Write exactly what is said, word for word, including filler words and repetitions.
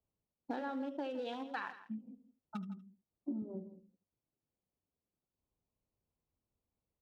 เพราะเราไม่เคยเลี้ยงสัตว์ อ๋อ อืม